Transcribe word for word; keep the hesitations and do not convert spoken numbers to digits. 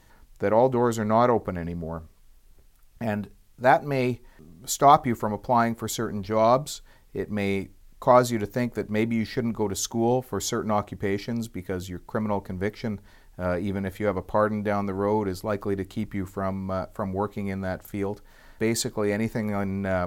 that all doors are not open anymore. And that may stop you from applying for certain jobs. It may cause you to think that maybe you shouldn't go to school for certain occupations because your criminal conviction, uh, even if you have a pardon down the road, is likely to keep you from uh, from working in that field. Basically, anything in uh,